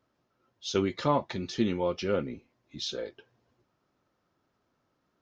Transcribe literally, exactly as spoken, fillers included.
"So we can't continue our journey," he said.